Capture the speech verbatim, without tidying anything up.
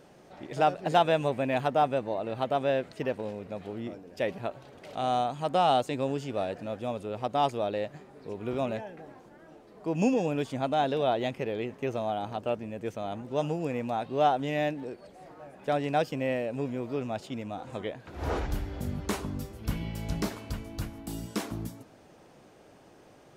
là là về một bên này hạt về bỏ rồi hạt về phía đẹp nó bồi chạy được à hạt sinh không mushi vậy nó cho mà rồi hạt rồi là bự con này cô muốn muốn lúc hạt lúc là yang khởi đấy tiêu xong là hạt thì này tiêu xong cô muốn muốn này mà cô mình trong gì nào chỉ này muốn nhiều cô mà chỉ này mà ok